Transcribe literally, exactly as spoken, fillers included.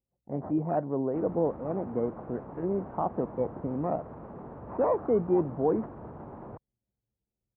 and she had relatable anecdotes for any topic that came up. She also did voice